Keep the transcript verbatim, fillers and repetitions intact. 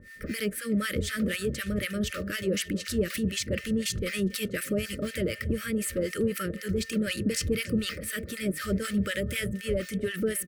Bereksau mare, Chandra, Iecea mare, Mașlo, Galioș, Pișchia, Fibiș, Cărpiniș, Genei, Chegea, Foeni, Otelec, Iohannisfeld, Uivar, Tudeștinoi, Beșchire cu Mic, Sat Chinez, Hodoni, Bărăteaz, Viret, Giulvăs,